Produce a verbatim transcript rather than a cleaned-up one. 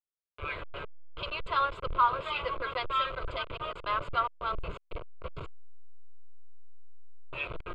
Can you tell us the policy that prevents him from taking his mask off while he's